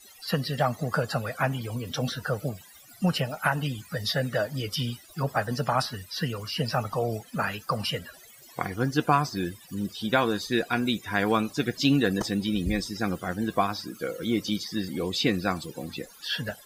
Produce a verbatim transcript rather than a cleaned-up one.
甚至让顾客成为安利永远忠实客户。目前安利本身的业绩有 百分之八十 是由线上的购物来贡献的。百分之八十，你提到的是安利台湾这个惊人的成绩里面，事实上有 百分之八十 的业绩是由线上所贡献。是的。